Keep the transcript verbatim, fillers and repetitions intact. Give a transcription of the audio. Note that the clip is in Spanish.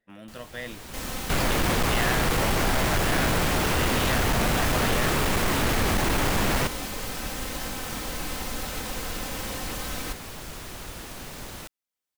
como un tropel.